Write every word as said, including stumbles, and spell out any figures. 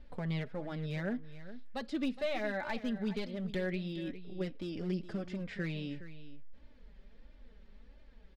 coordinator for one year. But to be fair, I think we did him dirty with the elite coaching tree